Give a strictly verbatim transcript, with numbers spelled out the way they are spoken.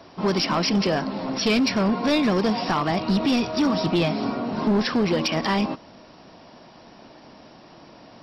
我的朝圣者虔诚温柔地扫完一遍又一遍，无处惹尘埃。